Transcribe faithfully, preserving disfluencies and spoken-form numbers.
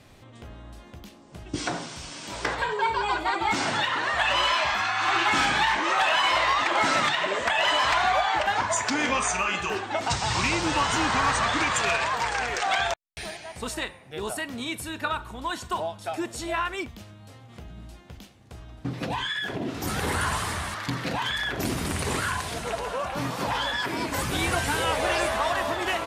机がスライド、クリームバズーカが炸裂。そして予選にい通過はこの人、菊池亜美。スピード感あふれる倒れ込みで